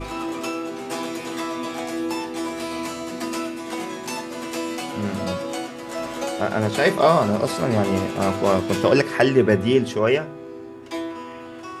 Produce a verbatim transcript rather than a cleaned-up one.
إمم. أ أنا شايف آه، أنا أصلًا يعني أنا ك كنت هاقول لك حل بديل شوية.